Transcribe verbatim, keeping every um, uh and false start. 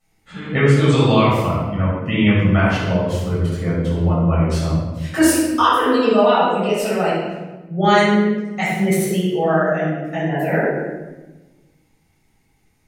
It was it was a lot of fun, you know, being able to mash all those flavors together into one bite. So, because often when you go out, you get sort of like one ethnicity or an, another.